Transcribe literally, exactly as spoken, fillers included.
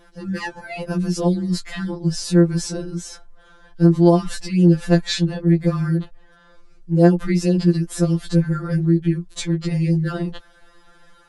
the memory of his almost countless services and lofty and affectionate regard now presented itself to her and rebuked her day and night.